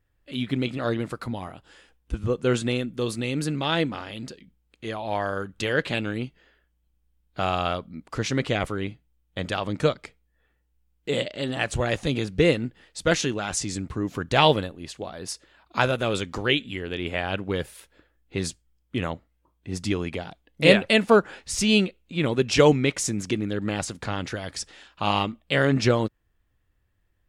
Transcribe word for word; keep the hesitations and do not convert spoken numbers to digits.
You can make an argument for Kamara. There's name those names in my mind are Derrick Henry, uh, Christian McCaffrey, and Dalvin Cook. And that's what I think has been, especially last season, proved for Dalvin at least wise. I thought that was a great year that he had with his, you know, his deal he got. And yeah. and for seeing, you know, the Joe Mixons getting their massive contracts, um, Aaron Jones.